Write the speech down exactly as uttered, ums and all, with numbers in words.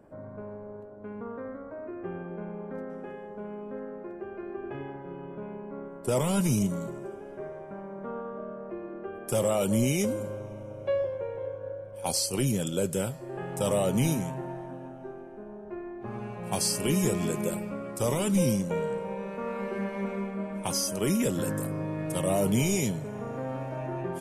ترانيم ترانيم حصريا لدى ترانيم حصريا لدى ترانيم حصريا لدى ترانيم